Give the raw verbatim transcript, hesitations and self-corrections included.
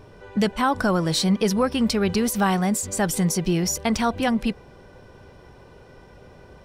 The PAL Coalition is working to reduce violence, substance abuse, and help young people